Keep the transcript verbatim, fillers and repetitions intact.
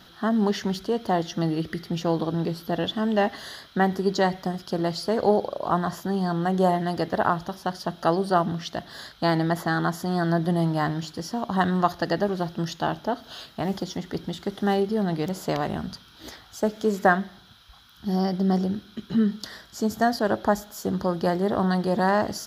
həm mış-mış deyə tərcümə edirik, bitmiş olduğunu göstərir, həm də məntiqi cəhətdən fikirləşsək, o anasının yanına gələnə qədər artıq saç-saqqalı uzanmışdı. Yəni, məsələn, anasının yanına dünən gəlmişdisə, həmin vaxta qədər uzatmışdı artıq. Yəni, keçmiş, bitmiş götürməliydik, ona görə C variantı. səkkizdən, deməli, since-dən sonra past simple gəlir, ona görə